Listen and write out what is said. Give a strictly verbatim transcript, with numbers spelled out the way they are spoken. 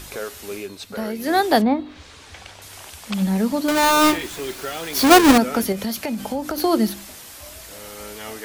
大豆なんだね。なるほどな。島の落花生確かに高価そうです。